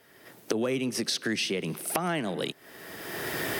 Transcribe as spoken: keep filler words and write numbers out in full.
The waiting's excruciating. Finally,